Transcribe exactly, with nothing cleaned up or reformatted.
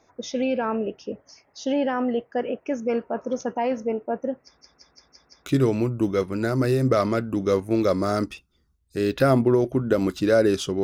श्री राम लिखिए। श्री राम लिखकर इक्कीस बेलपत्र, सत्ताईस बेलपत्र. Kira omuddugavu n'amayembe amaddugavu nga mampi etambula okudda mu kirala esobola